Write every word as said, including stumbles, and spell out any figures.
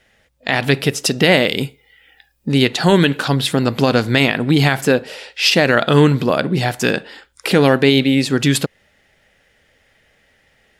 advocates today, the atonement comes from the blood of man. We have to shed our own blood. We have to kill our babies, reduce the